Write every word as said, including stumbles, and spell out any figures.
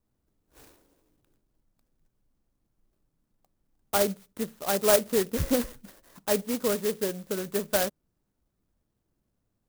I def- I'd like to, I'd be cautious and sort of defer